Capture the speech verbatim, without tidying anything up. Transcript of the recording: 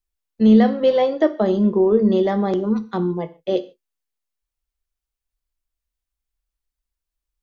நிலம் விளைந்த பைங்கூழ் நிலைமையும் அம்மட்டே.